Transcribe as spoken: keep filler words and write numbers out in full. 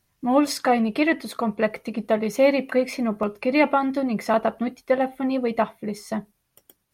Moleskine kirjutuskomplekt digitaliseerib kõik sinu poolt kirjapandu ning saadab nutitelefoni või tahvlisse.